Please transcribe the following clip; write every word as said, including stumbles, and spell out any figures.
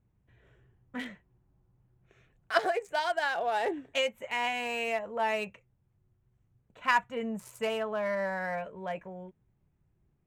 I saw that one. It's a, like, Captain Sailor, like,